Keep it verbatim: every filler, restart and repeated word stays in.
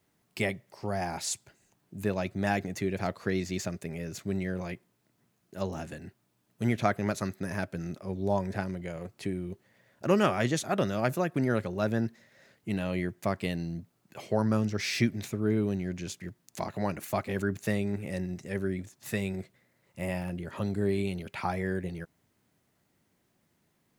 get grasp the like magnitude of how crazy something is when you're like eleven. When you're talking about something that happened a long time ago to, I don't know. I just, I don't know. I feel like when you're like eleven, you know, your fucking hormones are shooting through and you're just, you're fucking wanting to fuck everything and everything. And you're hungry and you're tired and you're